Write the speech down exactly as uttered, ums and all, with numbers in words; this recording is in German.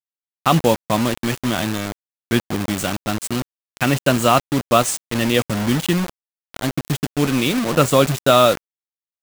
Hamburg komme, ich möchte mir eine Wildblumenwiese anpflanzen, kann ich dann Saatgut, was in der Nähe von München angezüchtet wurde, nehmen oder sollte ich da